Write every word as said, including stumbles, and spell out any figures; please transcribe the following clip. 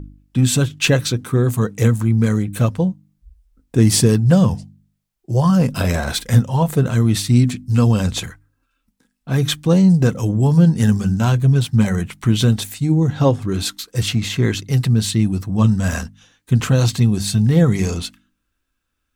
Do such checks occur for every married couple? They said no. Why, I asked, and often I received no answer. I explained that a woman in a monogamous marriage presents fewer health risks as she shares intimacy with one man, contrasting with scenarios